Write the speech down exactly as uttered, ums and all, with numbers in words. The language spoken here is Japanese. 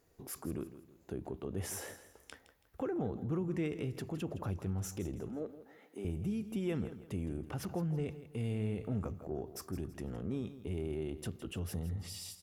作るということです。これもブログでちょこちょこ書いてますけれども、ディーティーエム っていうパソコンで音楽を作るっていうのにちょっと挑戦し